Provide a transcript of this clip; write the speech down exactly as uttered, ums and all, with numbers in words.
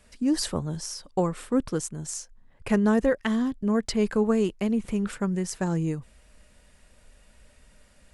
Usefulness or fruitlessness can neither add nor take away anything from this value.